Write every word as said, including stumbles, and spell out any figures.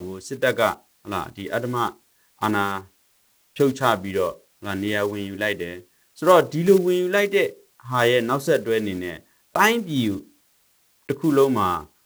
Sitaka, the Adama, Anna, Chocha Bido, Lania when you like it. So, Dilo when you like it, higher, now said when in it. Time you, the Kuloma,